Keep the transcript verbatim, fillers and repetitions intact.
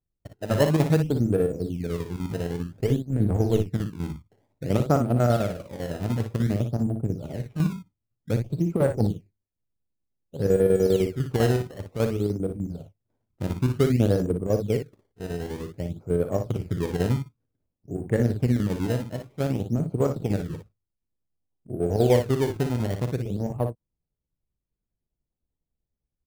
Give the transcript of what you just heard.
انا برضو بحب ال- ال- ال- الفيلم اللي هو يكون ايه، يعني مثلا انا آه، عندك فيلم مثلا ممكن يبقى اكشن بس فيه شويه كوميدي، آه، فيه شويه افكار لذيذه. كان في فيلم لبراد بيت، آه، كان في قصر في اليابان، وكان الفيلم مليان اكشن وفي نفس الوقت كوميديا، وهو طول الفيلم معتقد ان هو حظ.